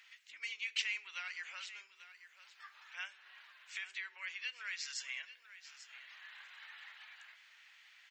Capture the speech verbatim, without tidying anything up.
You mean you came without your husband? Without your husband? Huh? Fifty or more? He didn't raise his hand.